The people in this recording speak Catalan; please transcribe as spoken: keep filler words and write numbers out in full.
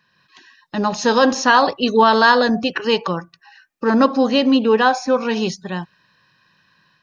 En el segon salt igualà l'antic rècord, però no pogué millorar el seu registre.